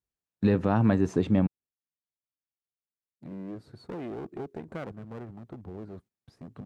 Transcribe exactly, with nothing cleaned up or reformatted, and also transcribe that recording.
levar mais essas memórias. Isso, isso aí. Eu, eu tenho, cara, memórias muito boas. Eu sinto